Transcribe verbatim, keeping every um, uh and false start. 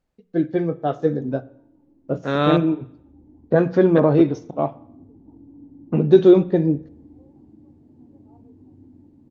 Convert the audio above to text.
في الفيلم بتاع سيفن ده. بس اه. كان كان فيلم رهيب الصراحة. مدته يمكن